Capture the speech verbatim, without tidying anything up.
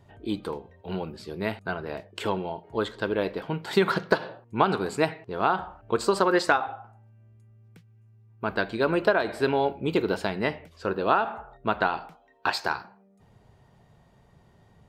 いいと思うんですよね。なので今日も美味しく食べられて本当に良かった。満足ですね。では、ごちそうさまでした。また気が向いたらいつでも見てくださいね。それでは、また明日。